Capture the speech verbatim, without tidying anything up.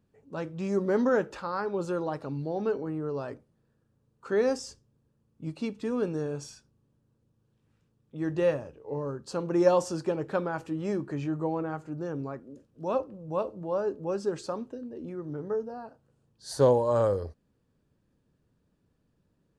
Like, do you remember a time, was there like a moment when you were like, Chris, you keep doing this, you're dead, or somebody else is going to come after you because you're going after them? Like, what, what, what, was there something that you remember that? So, uh,